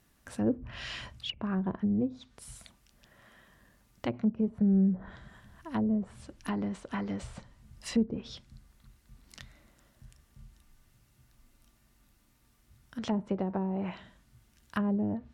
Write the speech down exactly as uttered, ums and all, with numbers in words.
Spare an nichts. Deckenkissen, alles, alles, alles für dich. Und lass dir dabei alle